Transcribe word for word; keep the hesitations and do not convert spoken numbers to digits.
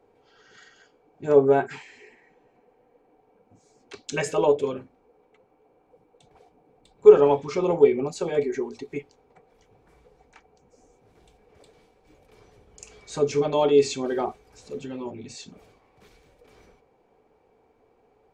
E vabbè. Resta l'otto ora. Quello era ma pushato la wave, non sapeva che io c'avevo il T P. Sto giocando malissimo, raga. Sto giocando malissimo.